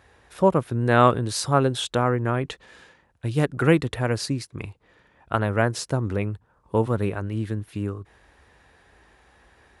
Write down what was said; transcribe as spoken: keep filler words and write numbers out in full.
Thought of him now in the silent starry night, a yet greater terror seized me, and I ran stumbling over the uneven field.